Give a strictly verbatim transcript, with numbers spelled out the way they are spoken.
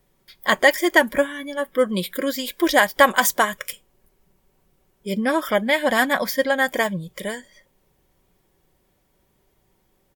A tak se tam proháněla v bludných kruzích pořád tam a zpátky. Jednoho chladného rána usedla na travní trh